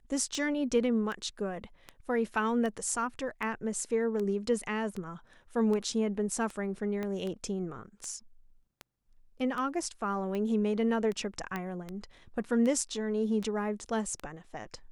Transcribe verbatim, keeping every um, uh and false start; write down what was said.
This journey did him much good, for he found that the softer atmosphere relieved his asthma, from which he had been suffering for nearly eighteen months. In August following, he made another trip to Ireland, but from this journey he derived less benefit.